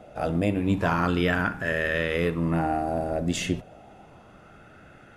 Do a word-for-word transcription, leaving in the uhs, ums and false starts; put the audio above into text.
almeno in Italia, eh, era una disciplina